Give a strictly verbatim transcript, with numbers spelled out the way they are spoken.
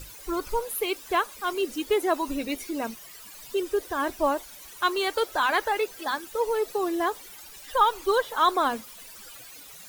প্রথম সেটটা আমি জিতে যাব ভেবেছিলাম, কিন্তু তারপর আমি এত তাড়াতাড়ি ক্লান্ত হয়ে পড়লাম। সব দোষ আমার।